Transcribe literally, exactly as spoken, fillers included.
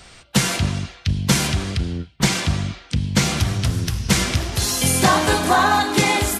Stop the clock, it's